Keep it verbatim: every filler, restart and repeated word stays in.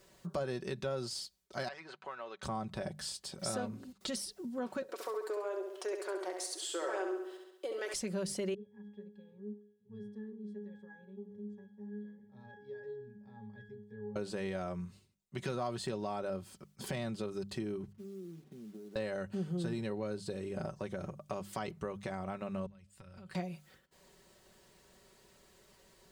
but it, it does, I, I think it's important to know the context. So um, just real quick before we go on to the context. Sure. Um, in Mexico City, after the game was done, you said there's rioting and things like that? Or? Uh, yeah, and um, I think there was a, um, because obviously a lot of fans of the two mm-hmm. were there, mm-hmm. so I think there was a, uh, like a, a fight broke out. I don't know, like the... Okay.